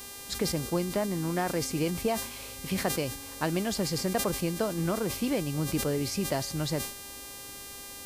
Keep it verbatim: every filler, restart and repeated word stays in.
que se encuentran en una residencia y fíjate, al menos el sesenta por ciento no recibe ningún tipo de visitas, no se